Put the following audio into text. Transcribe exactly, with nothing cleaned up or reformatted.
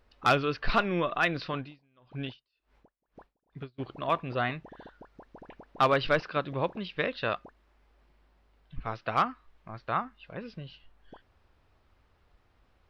Also es kann nur eines von diesen noch nicht besuchten Orten sein. Aber ich weiß gerade überhaupt nicht welcher. War es da? War es da? Ich weiß es nicht.